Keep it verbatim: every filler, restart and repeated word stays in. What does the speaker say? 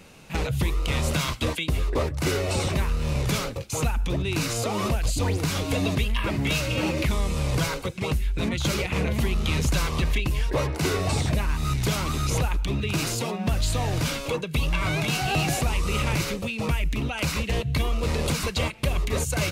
How the freak can't stop the feet like this. Shotgun, sloppily, so much so for the V I P. Come rock with me, let me show you how to freak and stop your feet like this. Not done, sloppily, so much so for the V I P. Slightly hypey, we might be likely to come with the twist to jack up your sight.